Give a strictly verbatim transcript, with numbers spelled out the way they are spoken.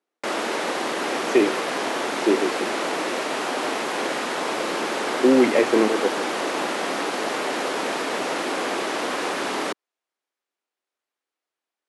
Sí, sí, sí, sí. Uy, a eso no me tocó.